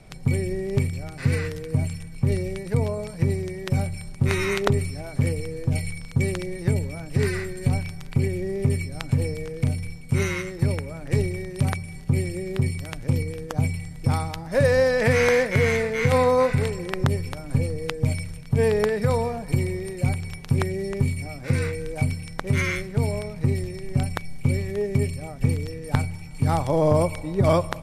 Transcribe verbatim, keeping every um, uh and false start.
Yo, yo.